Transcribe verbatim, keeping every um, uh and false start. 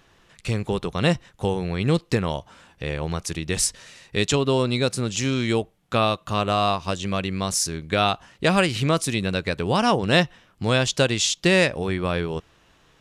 健康とかね、幸運を祈っての、えー、お祭りです、えー、ちょうどにがつのじゅうよっかから始まりますが、やはり火祭りなだけあって藁をね燃やしたりしてお祝いを